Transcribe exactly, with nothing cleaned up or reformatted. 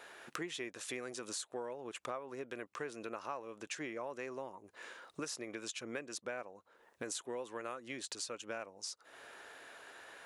Appreciate the feelings of the squirrel, which probably had been imprisoned in a hollow of the tree all day long, listening to this tremendous battle, and squirrels were not used to such battles.